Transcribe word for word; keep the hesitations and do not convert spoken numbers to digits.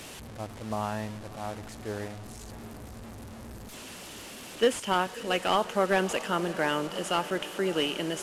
about the mind, about experience. This talk, like all programs at Common Ground, is offered freely in this